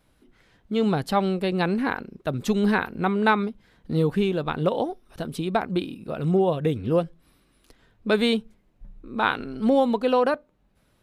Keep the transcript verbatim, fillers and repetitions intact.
Nhưng mà trong cái ngắn hạn, tầm trung hạn, năm năm ấy, nhiều khi là bạn lỗ, thậm chí bạn bị gọi là mua ở đỉnh luôn. Bởi vì bạn mua một cái lô đất